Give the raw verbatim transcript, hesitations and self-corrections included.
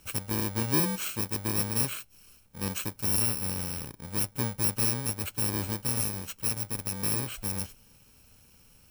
Dilluns a cap divendres doncs que ja completem aquesta visita als Camps d'Arcàngels de les